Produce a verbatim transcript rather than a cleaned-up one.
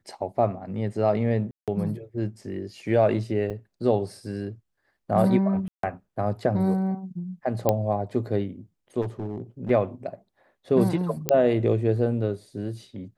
炒饭嘛，你也知道，因为我们就嗯是只需要一些肉丝，然后一碗嗯饭，然后酱油嗯嗯和葱花就可以做出料理来。所以我记得我嗯在留学生的时期，